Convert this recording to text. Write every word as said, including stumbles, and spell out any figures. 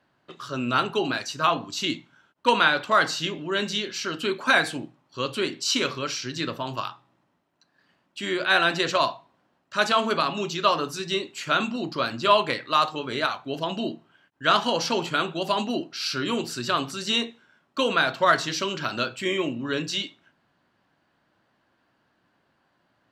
很难购买其他武器，购买土耳其无人机是最快速和最切合实际的方法。据艾兰介绍，他将会把募集到的资金全部转交给拉脱维亚国防部，然后授权国防部使用此项资金购买土耳其生产的军用无人机。